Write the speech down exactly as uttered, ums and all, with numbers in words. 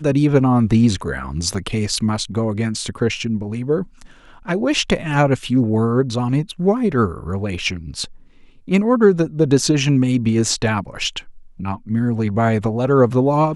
that even on these grounds the case must go against a Christian believer, I wish to add a few words on its wider relations, in order that the decision may be established, not merely by the letter of the law,